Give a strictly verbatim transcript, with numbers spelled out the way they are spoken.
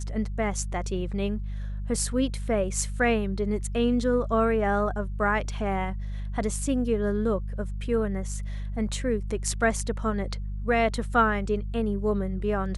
and best that evening. Her sweet face, framed in its angel aureole of bright hair, had a singular look of pureness and truth expressed upon it, rare to find in any woman beyond